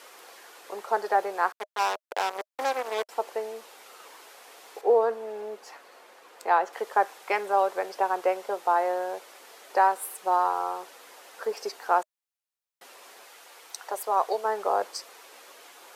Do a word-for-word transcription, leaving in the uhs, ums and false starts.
und konnte da den Nachmittag äh, mit Kindern remote verbringen. Und ja, ich kriege gerade Gänsehaut, wenn ich daran denke, weil das war richtig krass. Das war, oh mein Gott,